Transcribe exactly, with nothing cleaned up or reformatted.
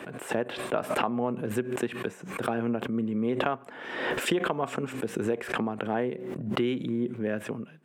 Z, das Tamron siebzig bis dreihundert Millimeter, vier Komma fünf bis sechs Komma drei D I Version